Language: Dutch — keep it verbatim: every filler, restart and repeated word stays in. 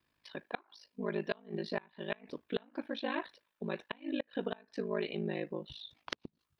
gekapt, worden dan in de zagerij tot planken verzaagd om uiteindelijk gebruikt te worden in meubels.